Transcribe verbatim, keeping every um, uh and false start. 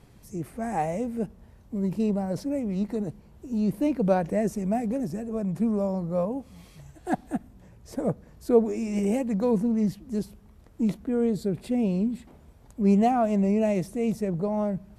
See, five, when we came out of slavery, you could you think about that and say, my goodness, that wasn't too long ago. so so it had to go through these, this, these periods of change. We now in the United States have gone